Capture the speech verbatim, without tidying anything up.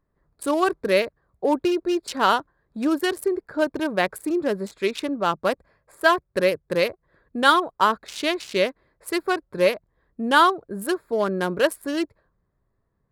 ژور ترٛے O T P چھا یوزر سٕنٛدۍ خٲطرٕ ویکسین رجسٹریشن باپتھ ستھ ترٛے ترٛے نو اکھ شےٚ شےٚ صفر ترٛے نو زٕ فون نمبرَس سۭتۍ۔